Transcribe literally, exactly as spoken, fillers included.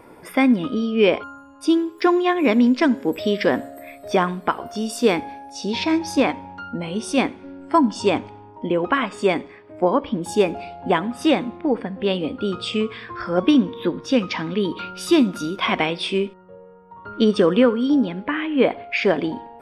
三年一月，经中央人民政府批准，将宝鸡县、旗山县、梅县、凤县、留坝县、佛平县、阳县部分边远地区合并组建成立县级太白区。一九六一年八月设立